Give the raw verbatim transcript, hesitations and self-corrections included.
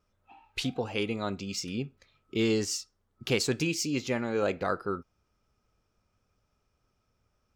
people hating on D C is, okay, so D C is generally like darker